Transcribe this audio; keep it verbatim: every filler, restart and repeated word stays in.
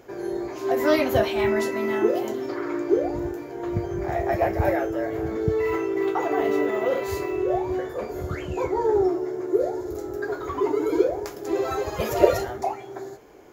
I feel like you're gonna throw hammers at me now, kid. Alright, I got, I got it there anyway. Oh, nice. Look at all this. Pretty cool. It's go time.